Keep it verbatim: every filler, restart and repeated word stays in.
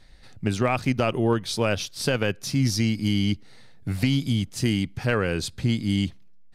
Mizrahi.org slash Tzevet, T Z E V E T, Perez, P E